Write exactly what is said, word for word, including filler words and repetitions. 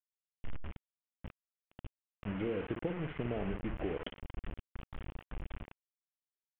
Джой, а ты помнишь Умону и Кот?